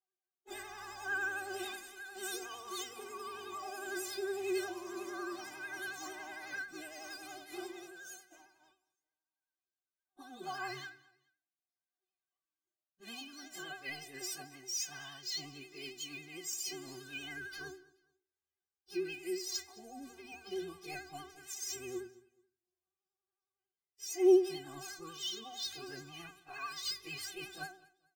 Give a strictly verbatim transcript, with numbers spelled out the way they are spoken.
Venho através dessa mensagem lhe pedir nesse momento que me desculpe pelo que aconteceu. Sei que não foi justo da minha parte ter feito